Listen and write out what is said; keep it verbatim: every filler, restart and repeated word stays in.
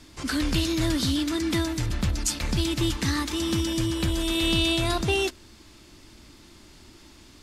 గుండెల్లో ఏముందో చెప్పేది కాదే.